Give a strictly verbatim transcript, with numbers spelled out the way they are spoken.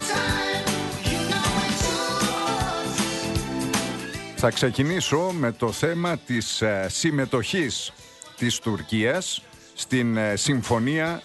Θα ξεκινήσω με το θέμα της συμμετοχής της Τουρκίας στην συμφωνία